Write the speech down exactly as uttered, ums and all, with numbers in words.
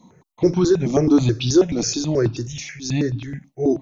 Composée de vingt-deux épisodes, la saison a été diffusée du au